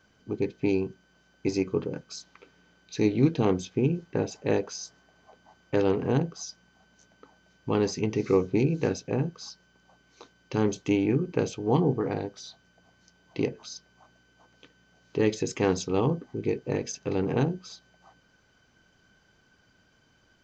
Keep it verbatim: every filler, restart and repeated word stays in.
we get v is equal to x. So u times v, that's x ln x, minus the integral v, that's x, times du, that's one over x, dx. The x's cancel out, we get x ln x,